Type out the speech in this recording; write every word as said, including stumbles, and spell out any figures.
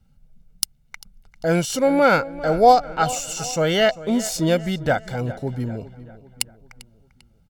Ensoroma a ɛwɔ asosɔyɛ nsia bi da kanko bi mu.